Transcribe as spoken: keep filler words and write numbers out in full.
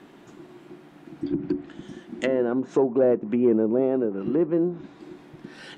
And I'm so glad to be in the land of the living.